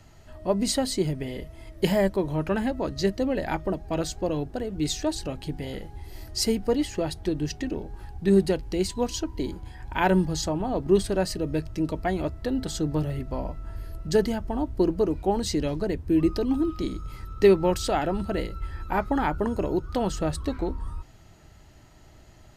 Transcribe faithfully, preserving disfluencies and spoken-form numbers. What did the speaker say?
अविश्वासी हेबे। यह एक घटना हेब जेतेबेले आपण परस्पर उपरे विश्वास रखिबे। सेहीपरि स्वास्थ्य दृष्टि दुई हजार तेईस वर्षटी आरंभ समय वृष राशि व्यक्ति अत्यंत शुभ रहिबो। जदि आपण पूर्वर कौनसी रोगरे पीड़ित नुहंती तेबे वर्ष आरंभ में आपण आपणकर उत्तम स्वास्थ्य को